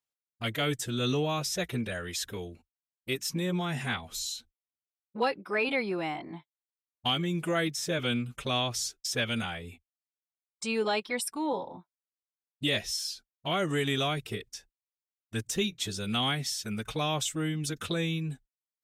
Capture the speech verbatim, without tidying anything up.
I go to Leloir Secondary School. It's near my house. What grade are you in? I'm in grade seven, class seven A. Do you like your school? Yes, I really like it. The teachers are nice and the classrooms are clean.